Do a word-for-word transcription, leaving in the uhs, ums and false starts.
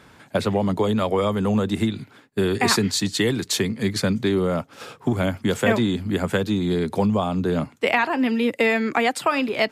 Altså, hvor man går ind og rører ved nogle af de helt øh, ja. essentielle ting, ikke sandt? Det er jo, huha, vi har fat i, vi har fat i øh, grundvaren der. Det er der nemlig, øhm, og jeg tror egentlig, at